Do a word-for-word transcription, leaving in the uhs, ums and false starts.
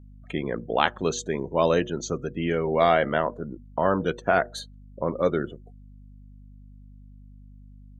and blacklisting while agents of the D O I mounted armed attacks on others.